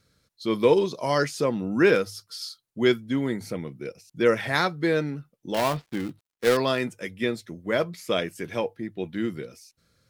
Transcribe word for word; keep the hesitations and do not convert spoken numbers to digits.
So those are some risks with doing some of this. There have been lawsuits, airlines against websites that help people do this.